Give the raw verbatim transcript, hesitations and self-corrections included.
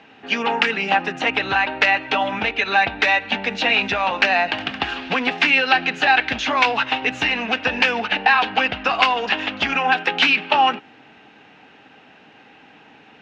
You don't really have to take it like that, don't make it like that, you can change all that. When you feel like it's out of control, it's in with the new, out with the old. You don't have to keep on